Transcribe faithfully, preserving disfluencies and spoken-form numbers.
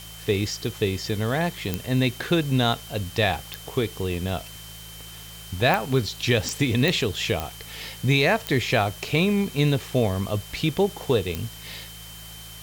face-to-face interaction, and they could not adapt quickly enough. That was just the initial shock. The aftershock came in the form of people quitting,